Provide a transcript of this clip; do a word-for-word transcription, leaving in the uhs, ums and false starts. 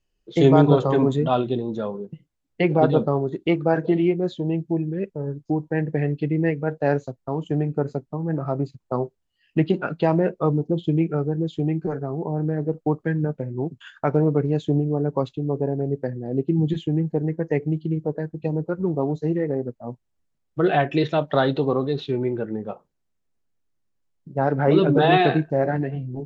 एक बात स्विमिंग बताओ कॉस्ट्यूम मुझे, डाल के नहीं जाओगे। एक बात ठीक है। बताओ मुझे, एक बार के लिए मैं स्विमिंग पूल में कोट पैंट पहन के भी मैं एक बार तैर सकता हूँ, स्विमिंग कर सकता हूँ, मैं नहा भी सकता हूँ। लेकिन अ, क्या मैं अ, मतलब स्विमिंग, अगर मैं स्विमिंग कर रहा हूँ और मैं अगर कोट पैंट ना पहनूं, अगर मैं बढ़िया स्विमिंग वाला कॉस्ट्यूम वगैरह मैंने पहना है, लेकिन मुझे स्विमिंग करने का टेक्निक ही नहीं पता है, तो क्या मैं कर लूंगा? वो सही रहेगा, ये बताओ। मतलब एटलीस्ट आप ट्राई तो करोगे स्विमिंग करने का। यार भाई, मतलब अगर मैं कभी मैं तैरा नहीं हूँ